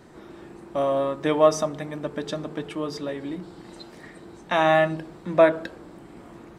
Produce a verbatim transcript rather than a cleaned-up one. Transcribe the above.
Uh, there was something in the pitch, and the pitch was lively. And but